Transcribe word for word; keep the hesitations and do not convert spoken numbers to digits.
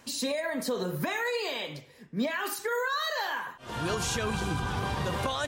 Share until the very end. Meowscarada! We'll show you the fun